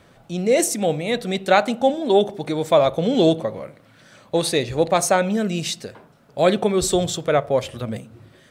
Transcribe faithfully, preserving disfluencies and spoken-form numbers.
E nesse momento me tratem como um louco, porque eu vou falar como um louco agora. Ou seja, eu vou passar a minha lista. Olhe como eu sou um super apóstolo também.